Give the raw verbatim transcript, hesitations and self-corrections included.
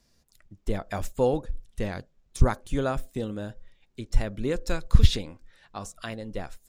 Der Erfolg der Dracula-Filme etablierte Cushing als einen der